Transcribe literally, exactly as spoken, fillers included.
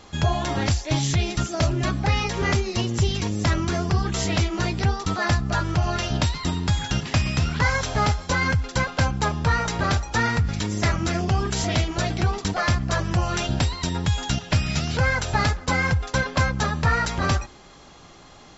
Ой, спешит, словно Бэтмен летит, самый лучший мой друг, папа мой. Папа, папа, папа, папа, папа, самый лучший мой друг, папа мой. Папа, папа, папа, папа.